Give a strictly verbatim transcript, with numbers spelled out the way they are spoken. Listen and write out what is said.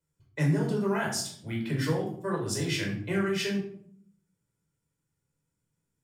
And they'll do the rest: weed control, fertilization, aeration,